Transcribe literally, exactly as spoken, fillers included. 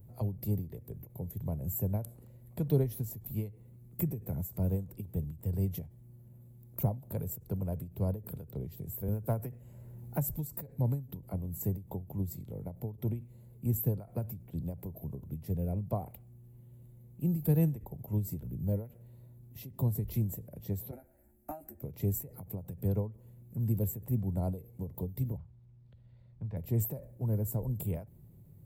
audierile pentru confirmare în Senat că dorește să fie cât de transparent îi permite legea. Trump, care săptămâna viitoare călătorește în străinătate, a spus că momentul anunțării concluziilor raportului este la latitudinea procurorului general Barr. Indiferent de concluziile lui Mueller și consecințele acestora, alte procese aflate pe rol în diverse tribunale vor continua. Între acestea, unele s-au încheiat